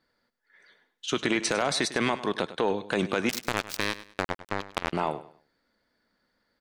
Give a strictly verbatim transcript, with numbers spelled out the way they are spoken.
S'utilitzarà sistema protector que impedisca l'accés a la nau.